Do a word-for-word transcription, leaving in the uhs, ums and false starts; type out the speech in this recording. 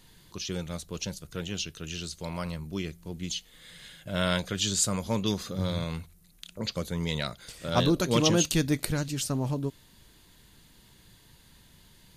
uczciwym dla społeczeństwa, kradzieży, kradzieży z włamaniem, bujek, pobić, e, kradzieży samochodów, e, uszkodzeń mienia. E, A był taki łącznie... moment, kiedy kradzież samochodu